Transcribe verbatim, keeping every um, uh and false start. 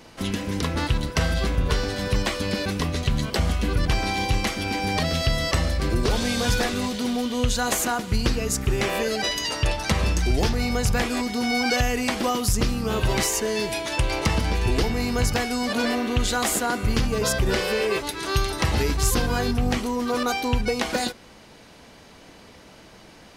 O homem mais velho do mundo já sabia escrever. O homem mais velho do mundo era igualzinho a você. O homem mais velho do mundo já sabia escrever. Veio de São Raimundo, Nonato bem perto.